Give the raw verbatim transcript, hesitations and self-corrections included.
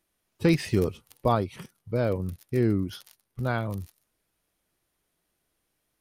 Teithiwr, baich, fewn, huws, pnawn.